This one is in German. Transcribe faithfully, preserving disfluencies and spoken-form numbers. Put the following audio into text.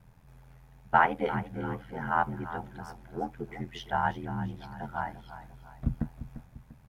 Beide Entwürfe haben jedoch das Prototyp-Stadium nicht erreicht.